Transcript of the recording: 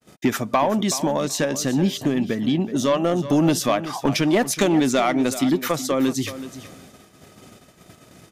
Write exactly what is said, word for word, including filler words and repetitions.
Wir verbauen die Small Cells ja nicht nur in Berlin, sondern bundesweit. Und schon jetzt können wir sagen, dass die Litfaßsäule sich